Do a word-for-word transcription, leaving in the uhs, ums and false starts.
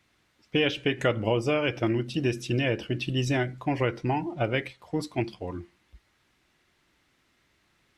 P H P Code Browser est un outil destiné à être utilisé conjointement avec Cruise Control.